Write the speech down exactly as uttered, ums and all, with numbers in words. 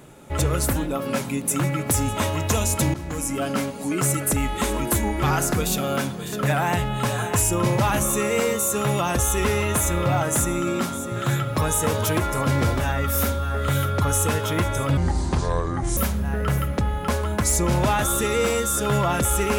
Just full of negativity. You just too nosy and inquisitive. You too ask question, yeah. So I say, so I say, so I say, concentrate on your life. Concentrate on your life. So I say, so I say.